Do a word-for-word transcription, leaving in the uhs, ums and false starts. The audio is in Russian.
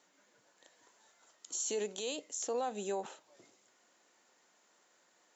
сергей соловьев